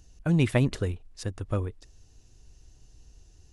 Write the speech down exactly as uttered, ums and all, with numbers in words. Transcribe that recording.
"Only faintly," said the poet.